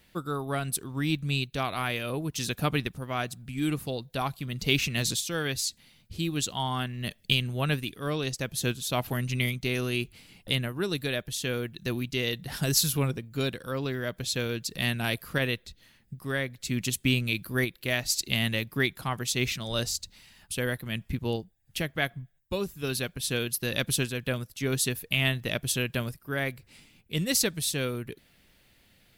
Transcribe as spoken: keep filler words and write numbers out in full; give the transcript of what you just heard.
Asperger runs readme dot io, which is a company that provides beautiful documentation as a service. He was on in one of the earliest episodes of Software Engineering Daily in a really good episode that we did. This is one of the good earlier episodes, and I credit Greg to just being a great guest and a great conversationalist. So I recommend people check back both of those episodes, the episodes I've done with Joseph and the episode I've done with Greg. In this episode,